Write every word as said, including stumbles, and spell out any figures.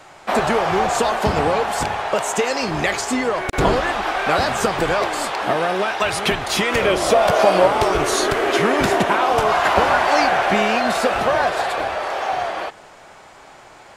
To do a moonsault from the ropes, but standing next to your opponent? Now that's something else. A relentless continued assault from Rollins. Drew's power currently being suppressed.